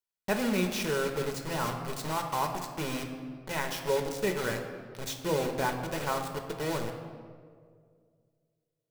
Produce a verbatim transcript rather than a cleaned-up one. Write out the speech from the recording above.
Having made sure that his mount was not off his feet, Nash rolled a cigarette and strolled back to the house with the boy.